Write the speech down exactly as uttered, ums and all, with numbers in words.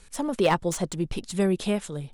Some of the apples had to be picked very carefully.